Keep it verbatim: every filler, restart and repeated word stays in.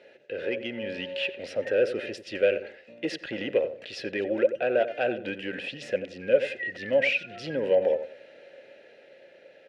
Reggae Music, on s'intéresse au festival Esprit Libre qui se déroule à la Halle de Dieulefit samedi neuf et dimanche dix novembre.